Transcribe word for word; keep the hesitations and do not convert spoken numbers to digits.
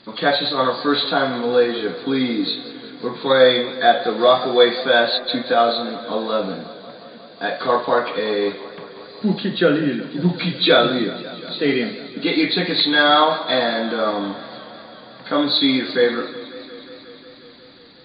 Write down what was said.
Well, catch us on our first time in Malaysia, please. We're playing at the Rockaway Fest twenty eleven at Car Park A, Bukit Jalil, Bukit Jalil Stadium. Get your tickets now and um, come and see your favorite